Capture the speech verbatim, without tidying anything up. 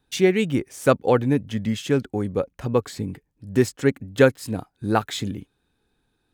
ꯆꯦꯔꯤꯒꯤ subordinate ꯖꯨꯗꯤꯁꯤꯌꯦꯜ ꯑꯣꯏꯕ ꯊꯕꯛꯁꯤꯡ district ꯖꯖꯅ ꯂꯥꯛꯁꯤꯜꯂꯤ꯫